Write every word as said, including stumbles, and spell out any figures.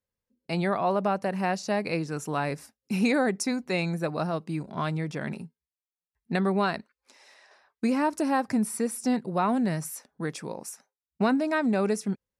and you're all about that hashtag ageless life, here are two things that will help you on your journey. Number one, we have to have consistent wellness rituals. One thing I've noticed from